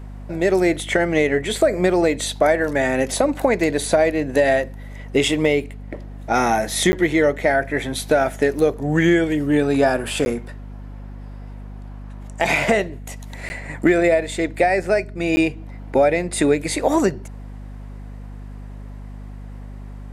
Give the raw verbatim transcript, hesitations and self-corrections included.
Middle-aged Terminator, just like middle-aged Spider-Man, at some point they decided that they should make uh, superhero characters and stuff that look really, really out of shape. And really out of shape guys like me bought into it. You see all the